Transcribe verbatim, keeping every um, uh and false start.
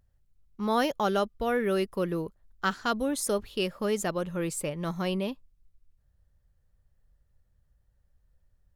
মই অলপপৰ ৰৈ কলোঁ আশাবোৰ চব শেষ হৈ যাব ধৰিছে নহয়নে